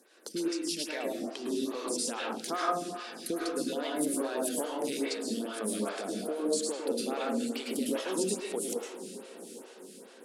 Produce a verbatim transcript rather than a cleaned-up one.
please check out blue hose dot com. Go to the Mind for Life homepage at mind for life dot org. Scroll to the bottom and you can get hosted for free.